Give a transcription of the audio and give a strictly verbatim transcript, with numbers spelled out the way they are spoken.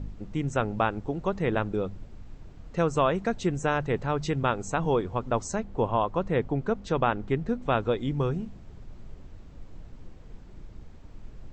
tin rằng bạn cũng có thể làm được. Theo dõi các chuyên gia thể thao trên mạng xã hội hoặc đọc sách của họ có thể cung cấp cho bạn kiến thức và gợi ý mới.